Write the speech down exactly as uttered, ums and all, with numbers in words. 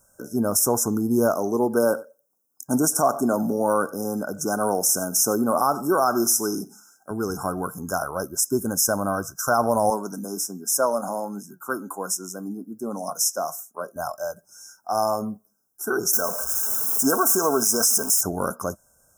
you know, social media a little bit and just talk, you know, more in a general sense. So, you know, you're obviously a really hardworking guy, right? You're speaking at seminars, you're traveling all over the nation, you're selling homes, you're creating courses. I mean, you're doing a lot of stuff right now, Ed. Um, curious though, do you ever feel a resistance to work? Like,